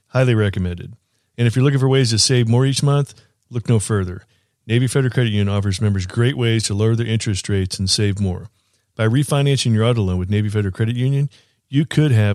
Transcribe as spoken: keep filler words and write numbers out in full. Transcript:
Highly recommended. And if you're looking for ways to save more each month, look no further. Navy Federal Credit Union offers members great ways to lower their interest rates and save more. By refinancing your auto loan with Navy Federal Credit Union, you could have